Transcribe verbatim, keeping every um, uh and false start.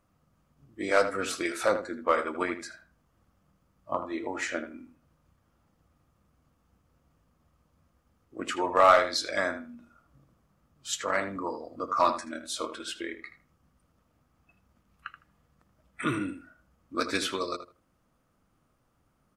be adversely affected by the weight of the ocean, which will rise and strangle the continent, so to speak. But this will